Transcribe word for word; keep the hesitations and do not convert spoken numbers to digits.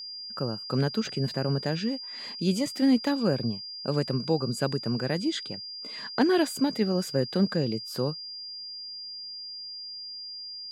В комнатушке на втором этаже, единственной таверне в этом богом забытом городишке, она рассматривала свое тонкое лицо,